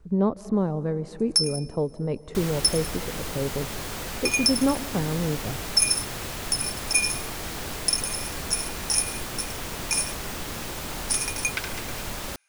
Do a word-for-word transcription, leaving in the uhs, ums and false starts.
did not smile very sweetly when told to make two more places at the table, but she did not frown either.